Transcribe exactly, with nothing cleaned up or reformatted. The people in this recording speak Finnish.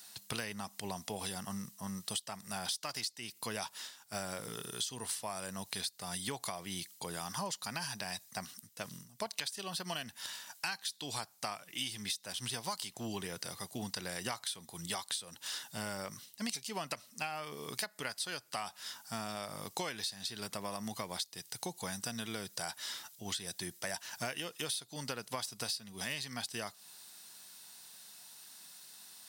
play-nappulan pohjaan on, on tuosta statistiikkoja, surffailen oikeastaan joka viikko ja on hauska nähdä, että, että podcastilla on semmoinen X tuhatta ihmistä, semmoisia vakikuulijoita, joka kuuntelee jakson kuin jakson. Ja mikä kivointa, käppyrät sojottaa koilliseen sillä tavalla mukavasti, että koko ajan tänne löytää uusia tyyppejä. Jos sä kuuntelet vasta tässä niin kuin ensimmäistä jaksoa,